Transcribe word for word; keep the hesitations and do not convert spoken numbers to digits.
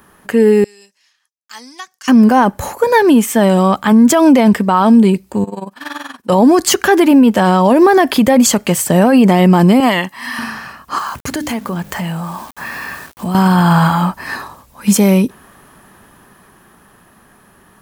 그 안락함과 포근함이 있어요. 안정된 그 마음도 있고 너무 축하드립니다. 얼마나 기다리셨겠어요, 이 날만을. 아, 뿌듯할 것 같아요. 와, 이제